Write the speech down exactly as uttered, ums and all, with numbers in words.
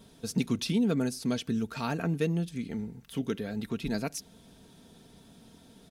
Das Nikotin, wenn man es zum Beispiel lokal anwendet, wie im Zuge der Nikotinersatz